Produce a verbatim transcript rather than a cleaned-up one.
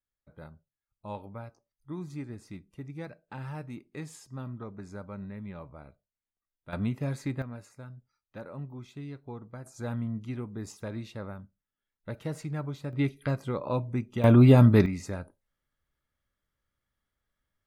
عاقبت روزی رسید که دیگر احدی اسمم را به زبان نمی آورد و می ترسیدم اصلا در آن گوشه غربت زمینگیر و بستری شوم و کسی نباشد یک قطره آب به گلویم بریزد.